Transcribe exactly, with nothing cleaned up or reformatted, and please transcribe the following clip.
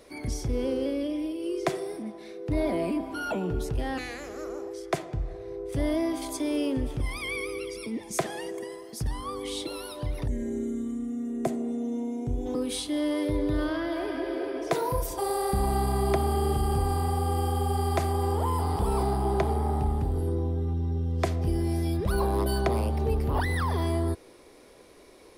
Season, name, skies, fifteen inside those ocean, ocean eyes, don't fall. You really know how to make me cry.